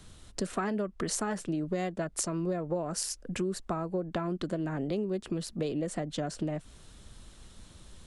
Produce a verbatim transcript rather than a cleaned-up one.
To find out precisely where that somewhere was, Drew Spargo down to the landing which Miss Bayliss had just left.